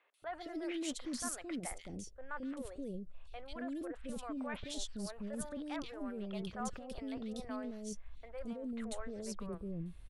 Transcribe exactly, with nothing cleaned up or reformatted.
Revenue reached to some extent, but not fully, and would have put a few more questions when suddenly everyone began talking and making a noise, and they moved towards the big room.